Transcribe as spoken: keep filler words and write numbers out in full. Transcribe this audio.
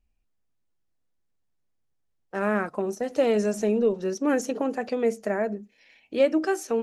Ah, com certeza, sem dúvidas. Mano, sem contar que o mestrado e a educação